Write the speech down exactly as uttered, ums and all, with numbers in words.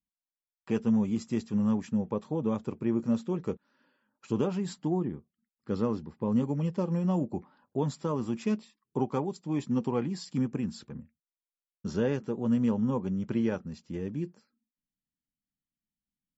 К этому естественно-научному подходу автор привык настолько, что даже историю, казалось бы, вполне гуманитарную науку, он стал изучать, руководствуясь натуралистскими принципами. За это он имел много неприятностей и обид.